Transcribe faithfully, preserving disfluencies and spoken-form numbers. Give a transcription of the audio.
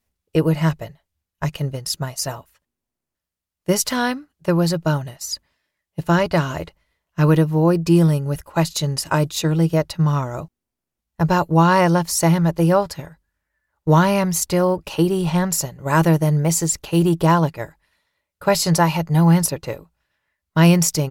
It would happen, I convinced myself. This time, there was a bonus. If I died, I would avoid dealing with questions I'd surely get tomorrow about why I left Sam at the altar, why I'm still Katie Hansen rather than Missus Katie Gallagher, questions I had no answer to. My instinct